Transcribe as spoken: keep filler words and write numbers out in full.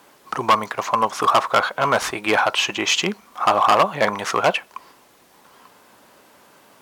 Próba mikrofonu w słuchawkach M S I G H trzydzieści. Halo, halo, jak mnie słychać?